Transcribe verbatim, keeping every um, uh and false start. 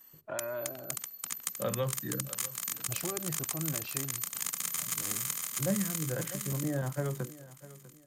آه قربت يا قربت مش هو ابني في القرن العشرين؟ لا يا عم، ده ألف وتمنمية حاجة وتلاتين.